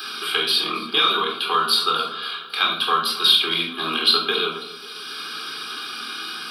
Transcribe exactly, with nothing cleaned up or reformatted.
facing the other way towards the kind of towards the street, and there's a bit of